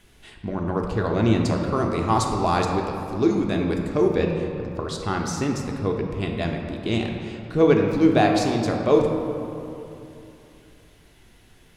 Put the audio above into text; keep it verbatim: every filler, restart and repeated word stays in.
More North Carolinians are currently hospitalized with the flu than with COVID, for the first time since the COVID pandemic began. COVID and flu vaccines are both